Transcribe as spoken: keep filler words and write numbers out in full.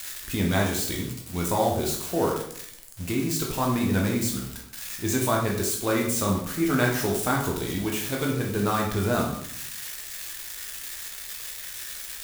He in majesty, with all his court, gazed upon me in amazement, as if I had displayed some preternatural faculty which heaven had denied to them.